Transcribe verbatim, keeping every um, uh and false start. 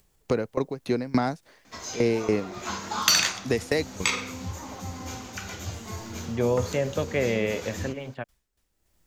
pero es por cuestiones más eh, de sexo. Yo siento que ese linchamiento